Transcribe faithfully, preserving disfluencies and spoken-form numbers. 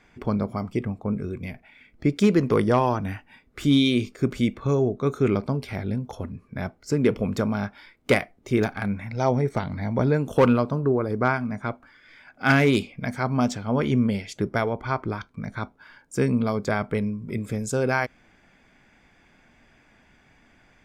ผลต่อความคิดของคนอื่นเนี่ย Picky เป็นตัวย่อนะ P คือ people ก็คือเราต้องแคร์เรื่องคนนะครับซึ่งเดี๋ยวผมจะมาแกะทีละอันเล่าให้ฟังนะว่าเรื่องคนเราต้องดูอะไรบ้างนะครับ I นะครับมาจากคำว่า image หรือแปลว่าภาพลักษณ์นะครับซึ่งเราจะเป็น influencer ได้